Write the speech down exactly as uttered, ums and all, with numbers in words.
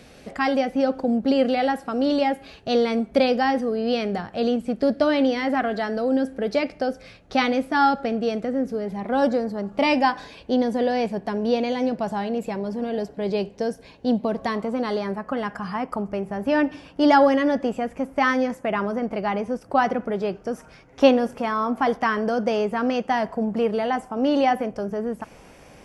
El alcalde ha sido cumplirle a las familias en la entrega de su vivienda. El instituto venía desarrollando unos proyectos que han estado pendientes en su desarrollo, en su entrega, y no solo eso, también el año pasado iniciamos uno de los proyectos importantes en alianza con la Caja de Compensación, y la buena noticia es que este año esperamos entregar esos cuatro proyectos que nos quedaban faltando de esa meta de cumplirle a las familias. Entonces